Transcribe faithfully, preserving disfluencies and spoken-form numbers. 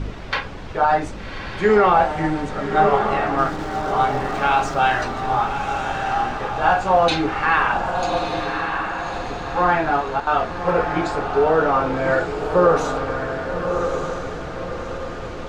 Guys, do not use a metal hammer on your cast iron pot. Um, if that's all you have, crying out loud, put a piece of board on there first.